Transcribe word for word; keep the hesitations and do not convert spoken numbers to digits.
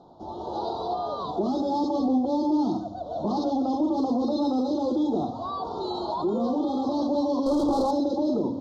Wale hapa Bungoma, wale kuna mtu anafuatana na Raila Odinga. Kuna mtu anataka kuwa kwa Raila Bondo.